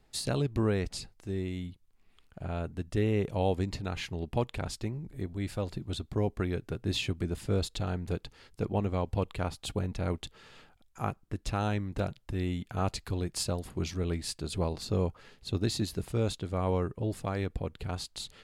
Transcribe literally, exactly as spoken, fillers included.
celebrate the uh, the day of international podcasting, we felt it was appropriate that this should be the first time that, that one of our podcasts went out at the time that the article itself was released as well. So so this is the first of our Ulfire podcasts